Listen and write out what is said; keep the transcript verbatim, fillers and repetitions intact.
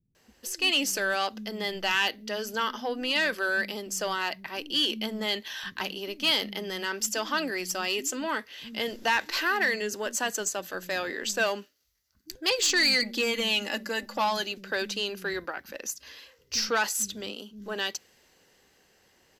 skinny syrup, and then that does not hold me over, and so I, I eat, and then I eat again, and then I'm still hungry, so I eat some more. And that pattern is what sets us up for failure. So make sure you're getting a good quality protein for your breakfast. Trust me when I tell